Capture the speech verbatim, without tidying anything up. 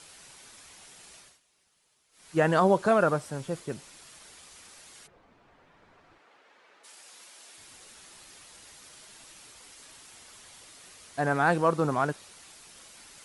يعني هو كاميرا بس انا شايف كده. انا معاك برضو، انا معاك.